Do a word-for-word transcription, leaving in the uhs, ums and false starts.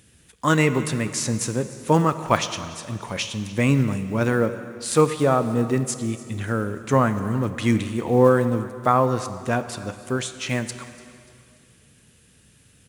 Unable to make sense of it, Foma questions and questions vainly whether of Sofia Medinsky in her drawing room of beauty or in the foulest depths of the first chance